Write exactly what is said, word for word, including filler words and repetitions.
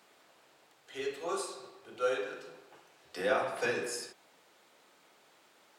Petrus bedeutet der Fels.